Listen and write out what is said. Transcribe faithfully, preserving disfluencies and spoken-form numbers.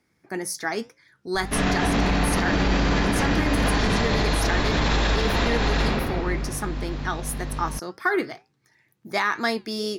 going to strike. Let's just get started. And sometimes it's easier to get started if you're looking forward to something else that's also a part of it. That might be